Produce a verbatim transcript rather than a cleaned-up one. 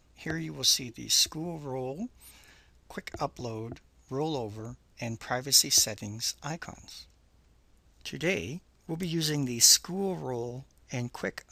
Here you will see the school roll, quick upload, rollover, and privacy settings icons. Today, we'll be using the school roll and quick